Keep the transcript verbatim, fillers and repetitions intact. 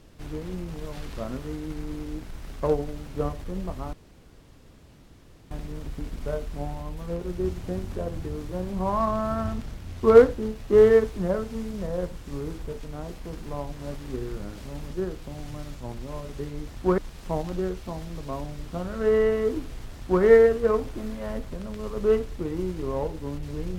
on Carnaby. Oh, jumping behind you, keep back warm. A little bit of things gotta do any harm. Work is scarce and everything never true. Such a night was long every year. And home of this home and home you ought to be. Where home of this home the bone Carnaby. Where the oak and the ash and the willow big tree, you're all going to be.